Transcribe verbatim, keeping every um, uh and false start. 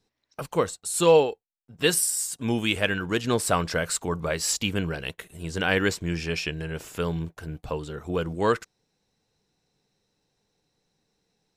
Of course. So this movie had an original soundtrack scored by Stephen Rennick. He's an Irish musician and a film composer who had worked